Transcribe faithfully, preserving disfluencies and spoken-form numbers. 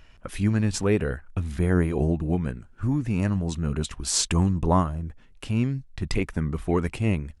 A few minutes later, a very old woman, who the animals noticed was stone blind, came to take them before the king.